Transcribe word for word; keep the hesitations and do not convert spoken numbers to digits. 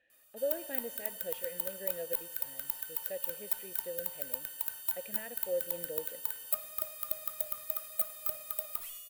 Although I find a sad pleasure in lingering over these times, with such a history still impending, I cannot afford the indulgence.